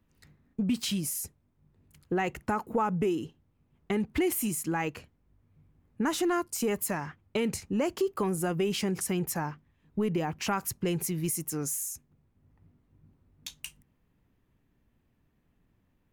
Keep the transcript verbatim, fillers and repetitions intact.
beaches like Tarkwa Bay, and places like National Theatre and Lekki Conservation Center, where they attract plenty visitors.